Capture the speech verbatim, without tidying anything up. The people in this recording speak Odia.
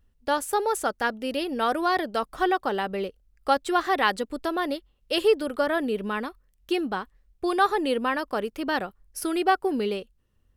ଦଶମ ଶତାବ୍ଦୀରେ ନରୱାର ଦଖଲ କଲାବେଳେ କଚୱାହା ରାଜପୁତମାନେ ଏହି ଦୁର୍ଗର ନିର୍ମାଣ କିମ୍ବା ପୁନଃନିର୍ମାଣ କରିଥିବାର ଶୁଣିବାକୁ ମିଳେ ।